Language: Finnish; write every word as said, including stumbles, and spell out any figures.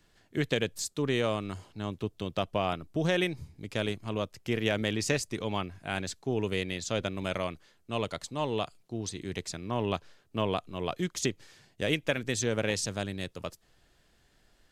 Yhteydet studioon, ne on tuttuun tapaan puhelin. Mikäli haluat kirjaimellisesti oman äänes kuuluviin, niin soita numeroon nolla kaksi nolla kuusi yhdeksän nolla nolla nolla yksi. Ja internetin syövereissä välineet ovat